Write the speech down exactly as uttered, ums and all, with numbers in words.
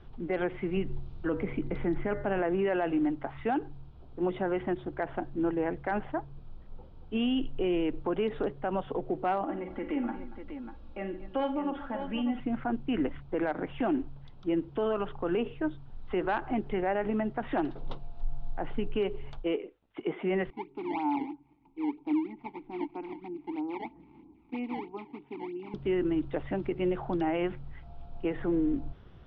de recibir lo que es esencial para la vida, la alimentación, que muchas veces en su casa no le alcanza, y eh, por eso estamos ocupados en este tema. En todos los jardines infantiles de la región y en todos los colegios se va a entregar alimentación. Así que, eh, si bien es cierto, la, eh, también se pasaron para las manipuladoras, pero el buen funcionamiento y administración que tiene JUNAEV, que es un